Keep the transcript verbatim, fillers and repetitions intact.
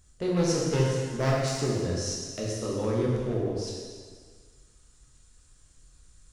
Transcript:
There was a death-like stillness as the lawyer paused.